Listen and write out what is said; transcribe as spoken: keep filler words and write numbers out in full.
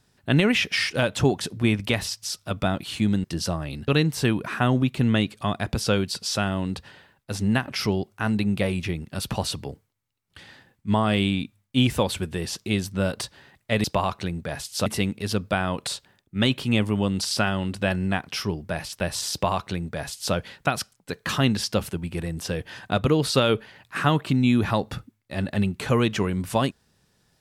And Nirish uh, talks with guests about human design. Got into how we can make our episodes sound as natural and engaging as possible. My ethos with this is that Eddie's sparkling best. Citing is about making everyone sound their natural best, their sparkling best. So that's the kind of stuff that we get into. Uh, but also, how can you help and, and encourage or invite